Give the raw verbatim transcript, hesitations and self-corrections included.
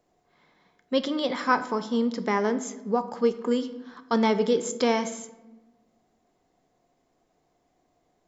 making it hard for him to balance, walk quickly, or navigate stairs.